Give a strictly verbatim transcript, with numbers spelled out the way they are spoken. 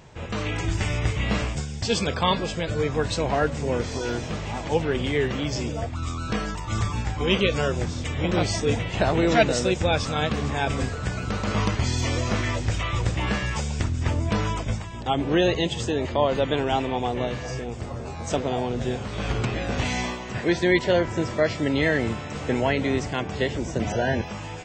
It's just an accomplishment that we've worked so hard for for uh, over a year, easy. We get nervous. We lose sleep. Yeah, we, we tried nervous. to sleep last night, didn't happen. I'm really interested in cars. I've been around them all my life, so it's something I want to do. We just knew each other since freshman year and been wanting to do these competitions since then.